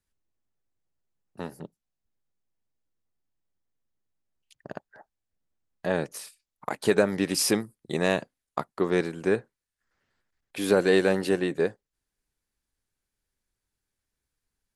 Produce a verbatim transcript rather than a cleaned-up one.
Hı hı. Evet. Hak eden bir isim. Yine hakkı verildi. Güzel, eğlenceliydi.